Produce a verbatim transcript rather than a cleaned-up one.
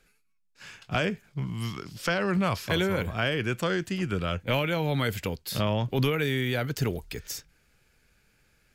Nej, fair enough. Eller alltså. Hur? Nej, det tar ju tid det där. Ja, det har man ju förstått. Ja. Och då är det ju jävligt tråkigt.